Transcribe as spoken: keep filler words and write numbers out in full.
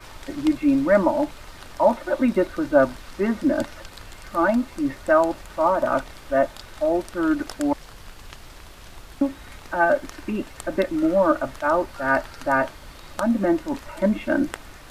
Eugene Rimmel. Ultimately, this was a business trying to sell products that altered or uh, speak a bit more about that, that fundamental tension